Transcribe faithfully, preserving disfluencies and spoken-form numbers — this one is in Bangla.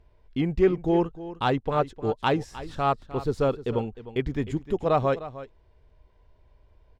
ইন্টেল কোর আই পাঁচ ও আই সাত প্রসেসর এবং এটিতে যুক্ত করা হয়